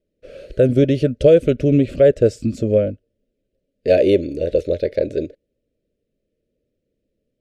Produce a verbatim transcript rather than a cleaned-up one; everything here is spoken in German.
dann würde ich den Teufel tun, mich freitesten zu wollen. Ja, eben, ne? Das macht ja keinen Sinn.